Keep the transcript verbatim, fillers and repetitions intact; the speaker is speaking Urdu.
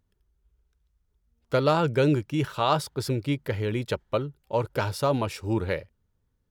تلہ گنگ کی خاص قسم کی کہیڑی چپل اور کہسا مشہور ہے۔